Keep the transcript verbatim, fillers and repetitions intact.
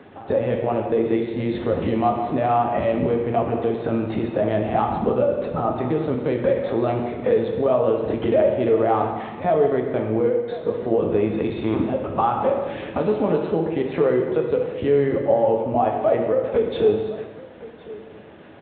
They have one of these E C Us for a few months now, and we've been able to do some testing in-house with it uh, to give some feedback to Link, as well as to get our head around how everything works before these E C Us hit the market. I just want to talk you through just a few of my favourite features.